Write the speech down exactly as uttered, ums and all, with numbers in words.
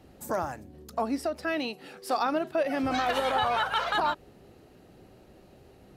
Front. Oh, he's so tiny. So I'm gonna put him in my little